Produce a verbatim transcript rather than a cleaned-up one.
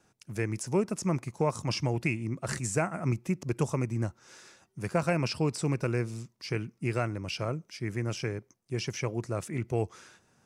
והם יצבו את עצמם ככוח משמעותי, עם אחיזה אמיתית בתוך המדינה. וככה הם משכו את תשומת הלב של איראן למשל, שהבינה שיש אפשרות להפעיל פה